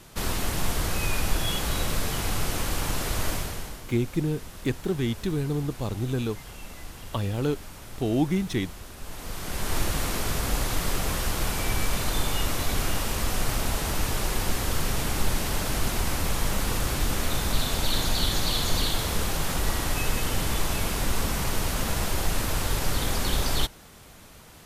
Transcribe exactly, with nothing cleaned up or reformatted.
കേക്കിന് എത്ര വെയിറ്റ് വേണമെന്ന് പറഞ്ഞില്ലല്ലോ. അയാള് പോവുകയും ചെയ്തു.